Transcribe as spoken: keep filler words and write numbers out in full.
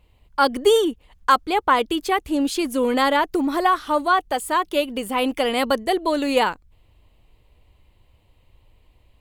अगदी! आपल्या पार्टीच्या थीमशी जुळणारा तुम्हाला हवा तसा केक डिझाईन करण्याबद्दल बोलूया.